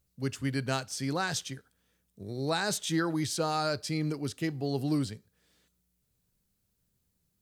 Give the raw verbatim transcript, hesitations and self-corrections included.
which we did not see last year. Last year, we saw a team that was capable of losing.